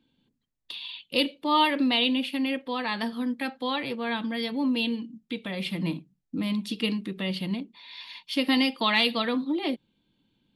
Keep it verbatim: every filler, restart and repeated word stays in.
এরপর ম্যারিনেশনের পর আধা ঘন্টা পর এবার আমরা যাব মেন প্রিপারেশনে, মেন চিকেন প্রিপারেশনে। সেখানে কড়াই গরম হলে